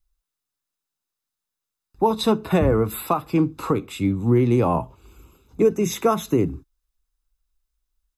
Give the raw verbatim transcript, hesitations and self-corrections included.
What a pair of fucking pricks you really are. You're disgusting.